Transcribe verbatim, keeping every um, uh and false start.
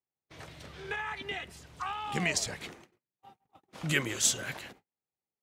Magnets! Oh! Give me a sec. Give me a sec.